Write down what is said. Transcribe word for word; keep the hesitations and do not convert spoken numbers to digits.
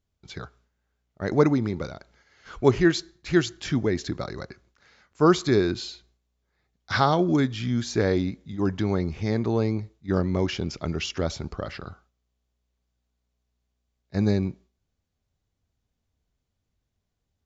It's here. All right, what do we mean by that? Well, here's here's two ways to evaluate it. First is, how would you say you're doing handling your emotions under stress and pressure? And then